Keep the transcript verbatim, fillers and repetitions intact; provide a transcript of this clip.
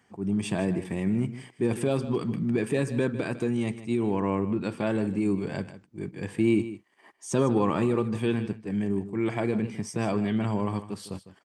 ودي مش عادي، فاهمني؟ بيبقى في أسباب بيبقى في أسباب بقى تانية كتير ورا ردود أفعالك دي، وبيبقى بيبقى في سبب ورا أي رد فعل أنت بتعمله، وكل حاجة بنحسها أو نعملها وراها قصة.